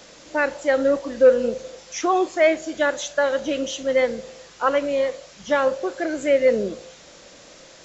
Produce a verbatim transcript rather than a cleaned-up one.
партиянын өкүлдөрүнүн чоң саясий жарыштагы жеңиши менен ал эми жалпы кыргыз элинин